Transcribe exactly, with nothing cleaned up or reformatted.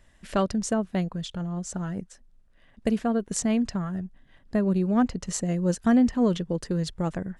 He felt himself vanquished on all sides, but he felt at the same time that what he wanted to say was unintelligible to his brother,